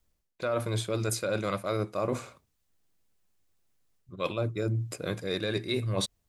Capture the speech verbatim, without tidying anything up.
تعرف ان السؤال ده اتسأل لي وانا في قعدة التعارف؟ والله بجد قامت قايله لي ايه مواصلات